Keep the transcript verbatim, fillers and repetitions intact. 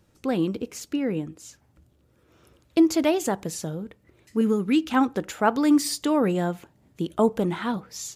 explained experience. In today's episode, we will recount the troubling story of the open house